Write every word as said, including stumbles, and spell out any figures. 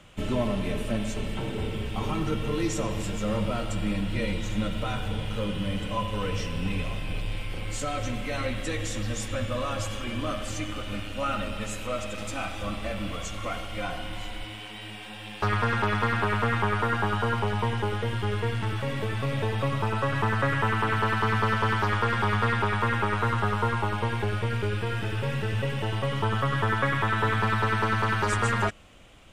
Gone on the offensive. A hundred police officers are about to be engaged in a battle codenamed Operation Neon. Sergeant Gary Dixon has spent the last three months secretly planning his first attack on Edinburgh's crack gangs.